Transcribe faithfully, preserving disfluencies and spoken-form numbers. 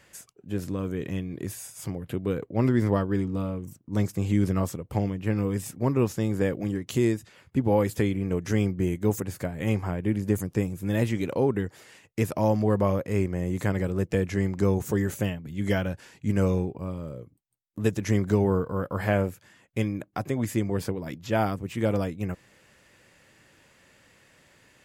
just love it, and it's some more too. But one of the reasons why I really love Langston Hughes and also the poem in general is one of those things that when you're kids, people always tell you, you know, dream big, go for the sky, aim high, do these different things. And then as you get older, it's all more about, hey, man, you kind of got to let that dream go for your family. You got to, you know, uh, let the dream go or, or, or have, and I think we see it more so with like jobs, but you got to like, you know,